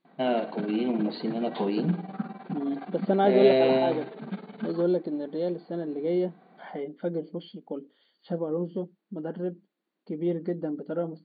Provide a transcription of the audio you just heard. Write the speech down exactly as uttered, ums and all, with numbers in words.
اه قويين ومنافسين هنا قويين. بس انا عايز اقول لك على آه حاجه، عايز اقول لك ان الريال السنه اللي جايه هينفجر في وش الكل. شابي الونسو مدرب كبير جدا بطريقه